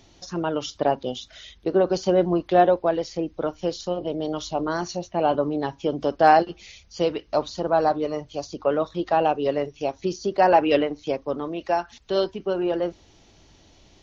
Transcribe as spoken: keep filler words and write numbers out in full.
a malos tratos. Yo creo que se ve muy claro cuál es el proceso de menos a más hasta la dominación total. Se observa la violencia psicológica, la violencia física, la violencia económica, todo tipo de violencia